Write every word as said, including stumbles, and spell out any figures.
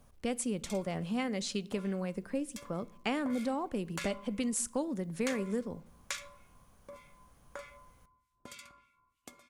Betsy had told Aunt Hannah she had given away the crazy quilt and the doll baby, but had been scolded very little.